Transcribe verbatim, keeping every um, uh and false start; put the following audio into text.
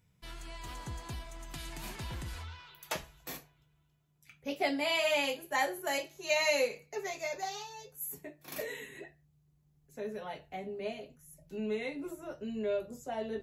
Pick a mix. That's so cute. Pick a mix. So is it like and mix? Mix? No, silent